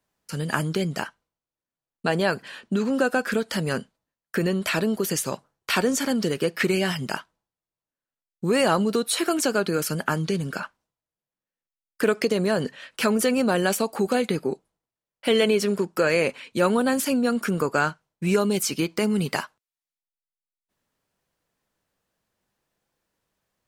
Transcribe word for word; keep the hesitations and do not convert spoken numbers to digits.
서는 안 된다. 만약 누군가가 그렇다면 그는 다른 곳에서 다른 사람들에게 그래야 한다. 왜 아무도 최강자가 되어서는 안 되는가? 그렇게 되면 경쟁이 말라서 고갈되고 헬레니즘 국가의 영원한 생명 근거가 위험해지기 때문이다.